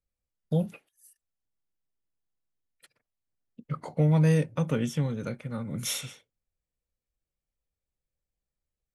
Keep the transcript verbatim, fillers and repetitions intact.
お、いやここまであといち文字だけなのに